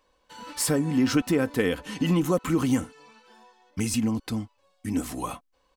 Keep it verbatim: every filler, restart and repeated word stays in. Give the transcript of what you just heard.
Saül est jeté à terre, il n'y voit plus rien. Mais il entend une voix.